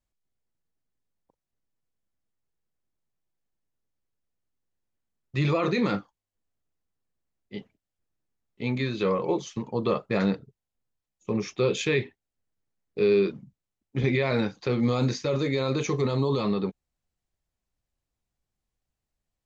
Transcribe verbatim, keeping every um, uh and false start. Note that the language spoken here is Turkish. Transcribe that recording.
Dil var değil mi? İ- İngilizce var. Olsun. O da yani sonuçta şey e, yani tabii mühendislerde genelde çok önemli oluyor anladım.